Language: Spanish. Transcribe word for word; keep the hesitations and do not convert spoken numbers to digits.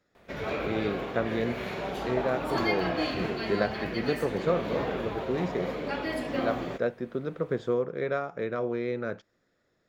Eh, también era como de, de la actitud del profesor, ¿no? Lo que tú dices. La, la actitud del profesor era, era buena,